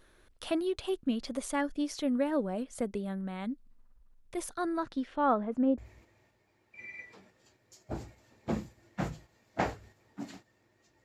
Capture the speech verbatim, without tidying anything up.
"Can you take me to the South Eastern Railway?" said the young man. "This unlucky fall has made..."